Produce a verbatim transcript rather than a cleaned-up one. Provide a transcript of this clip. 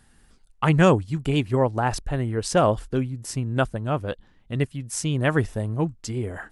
I know you gave your last penny yourself, though you'd seen nothing of it, and if you'd seen everything, oh dear.